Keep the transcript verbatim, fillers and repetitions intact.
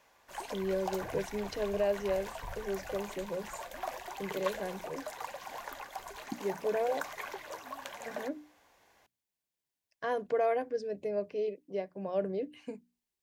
Y oye, pues muchas gracias por esos consejos interesantes. Yo por ahora, ajá. Ah, por ahora pues me tengo que ir ya como a dormir.